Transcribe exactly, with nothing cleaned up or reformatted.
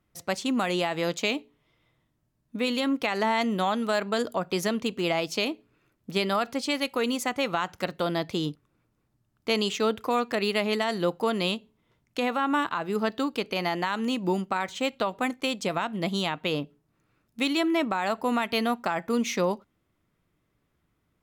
પછી મળી આવ્યો છે. વિલિયમ કેલાહાન નોન વર્બલ ઓટિઝમથી પીડાય છે, જેનો અર્થ છે તે કોઈની સાથે વાત કરતો નથી. તેની શોધખોળ કરી રહેલા લોકોને કહેવામાં આવ્યું હતું કે તેના નામની બૂમ પાડશે તો પણ તે જવાબ નહીં આપે. વિલિયમને બાળકો માટેનો કાર્ટૂન શો